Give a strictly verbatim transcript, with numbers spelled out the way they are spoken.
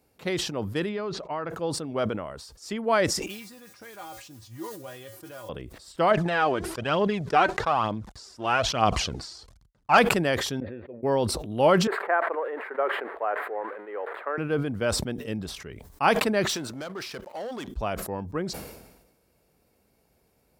educational videos, articles, and webinars. See why it's easy to trade options your way at Fidelity. Start now at fidelity.com slash options. iConnections is the world's largest capital introduction platform in the alternative investment industry. iConnections' membership-only platform brings